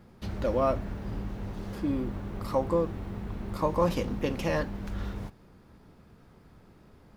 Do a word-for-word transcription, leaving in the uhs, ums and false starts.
แต่ว่าคือเขาก็เขาก็เห็นเป็นแค่